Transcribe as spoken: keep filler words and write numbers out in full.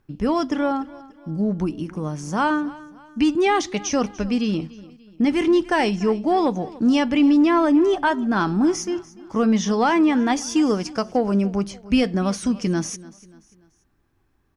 бедра, губы и глаза. Бедняжка, черт побери! Наверняка ее голову не обременяла ни одна мысль, кроме желания насиловать какого-нибудь бедного сукина.